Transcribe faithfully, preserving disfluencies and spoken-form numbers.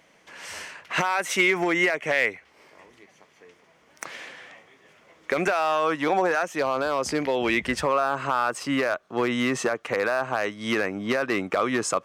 下次會議日期九月十四。咁就如果冇其他事項呢，我宣佈會議結束啦。下次日會議日期呢係二零二一年九月十